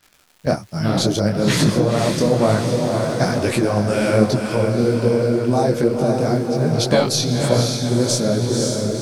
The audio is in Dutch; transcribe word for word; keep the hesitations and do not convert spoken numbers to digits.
Ja, nou ja, zo zijn er natuurlijk wel een aantal, maar ja, dat je dan uh, gewoon de, de live hele tijd uit, hè, de stand zien van de wedstrijd.